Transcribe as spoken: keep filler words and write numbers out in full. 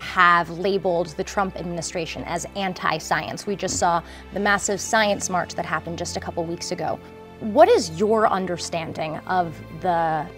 have labeled the Trump administration as anti-science. We just saw the massive science march that happened just a couple weeks ago. What is your understanding of the